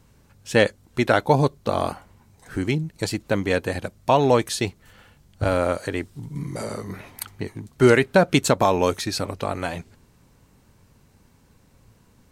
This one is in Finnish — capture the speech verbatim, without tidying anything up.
Se pitää kohottaa hyvin ja sitten vielä tehdä palloiksi, ö, eli ö, pyörittää pizzapalloiksi, sanotaan näin.